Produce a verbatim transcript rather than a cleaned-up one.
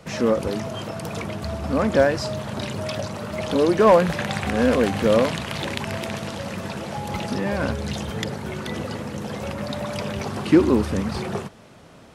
shortly. Come on, guys. Where are we going? There we go. Yeah. Cute little things.